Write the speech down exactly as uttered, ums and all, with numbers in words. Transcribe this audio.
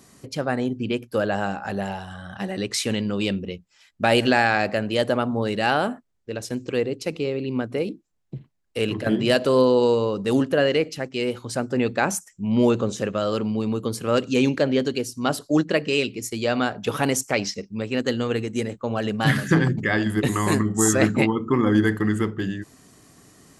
van a ir directo a la, a la, a la elección en noviembre. Va a ir la candidata más moderada de la centro derecha, que es Evelyn Matei, el uh-huh. candidato de ultraderecha, que es José Antonio Kast, muy conservador, muy, muy conservador, y hay un candidato que es más ultra que él, que se llama Johannes Kaiser. Imagínate el nombre que tiene, es como alemán. Kaiser, no, no puede ser, ¿cómo vas con la vida con ese apellido?